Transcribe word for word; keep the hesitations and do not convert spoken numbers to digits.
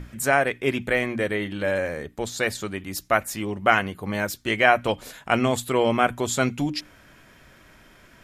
e riprendere il possesso degli spazi urbani, come ha spiegato al nostro Marco Santucci.